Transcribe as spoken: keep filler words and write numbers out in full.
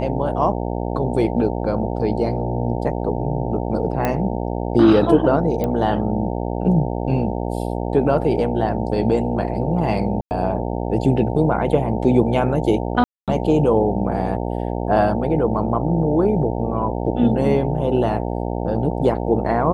em mới off công việc được ờ, một thời gian chắc cũng được nửa tháng. Thì ờ, trước đó thì em làm ừ, trước đó thì em làm về bên mảng hàng ờ, về chương trình khuyến mãi cho hàng tiêu dùng nhanh đó chị. Ờ. Mấy cái đồ mà ờ, mấy cái đồ mà mắm muối, bột ngọt, bột Ừ. nêm hay là ờ, nước giặt quần áo